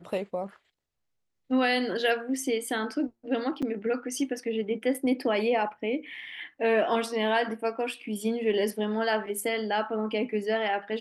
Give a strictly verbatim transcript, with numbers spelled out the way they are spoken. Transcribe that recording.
après, quoi. Ouais, non, j'avoue, c'est c'est un truc vraiment qui me bloque aussi parce que je déteste nettoyer après. Euh, en général, des fois quand je cuisine, je laisse vraiment la vaisselle là pendant quelques heures et après